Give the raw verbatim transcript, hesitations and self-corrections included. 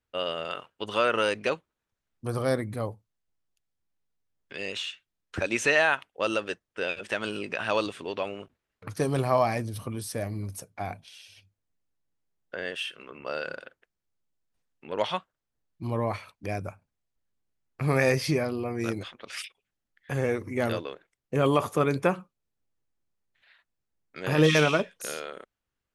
آه بتغير الجو. بتغير الجو. ماشي. بتخليه ساقع ولا بت... بتعمل الهواء اللي في الأوضة عموما؟ بتعمل هوا عادي، بتدخل الساعة ما بتسقعش. ماشي. الم- المروحة. مروح جدع. ماشي يلا لا بينا. الحمد لله. آه، يلا. يلا بينا. يلا اختار انت. هل هي ماشي نبات؟ آه